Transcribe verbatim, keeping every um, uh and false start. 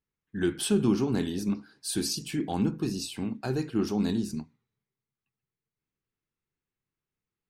Le pseudo-journalisme se situe en opposition avec le journalisme.